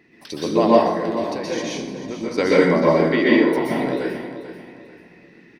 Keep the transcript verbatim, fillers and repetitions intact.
to the larger reputation that was owned by the Beale family.